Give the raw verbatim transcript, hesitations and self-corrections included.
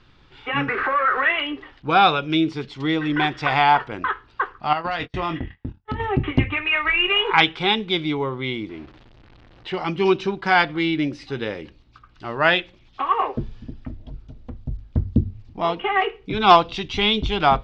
Yeah, before it rains. Well, it means it's really meant to happen. All right, so I'm... Can you give me a reading? I can give you a reading. Two, I'm doing two card readings today. All right? Oh. Well, okay. You know, to change it up.